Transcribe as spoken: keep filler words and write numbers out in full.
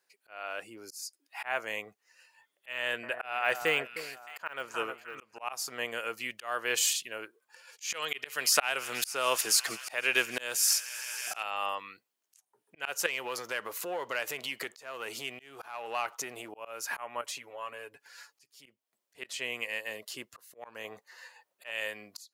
uh, he was having. And uh, I think kind of the, the blossoming of Yu Darvish, you know, showing a different side of himself, his competitiveness. Um, not saying it wasn't there before, but I think you could tell that he knew how locked in he was, how much he wanted to keep pitching and, and keep performing. And